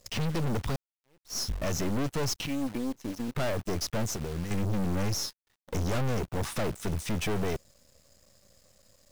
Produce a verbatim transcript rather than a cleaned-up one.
Kingdom of the Planet of the Apes. As a ruthless king builds his empire at the expense of the remaining human race, a young ape will fight for the future of apes.